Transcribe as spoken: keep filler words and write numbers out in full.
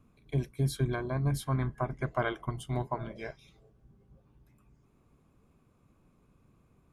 El queso y la lana son en parte para el consumo familiar.